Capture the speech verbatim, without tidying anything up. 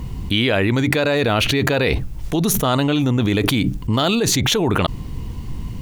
ഈ അഴിമതിക്കാരായ രാഷ്ട്രീയക്കാരെ പൊതുസ്ഥാനങ്ങളിൽ നിന്ന് വിലക്കി നല്ല ശിക്ഷ കൊടുക്കണം.